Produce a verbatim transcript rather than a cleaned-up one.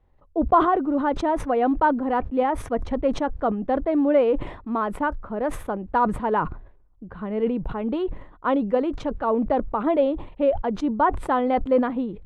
उपाहारगृहाच्या स्वयंपाकघरातल्या स्वच्छतेच्या कमतरतेमुळे माझा खरंच संताप झाला. घाणेरडी भांडी आणि गलिच्छ काउंटर पाहणे हे अजिबात चालण्यातले नाही.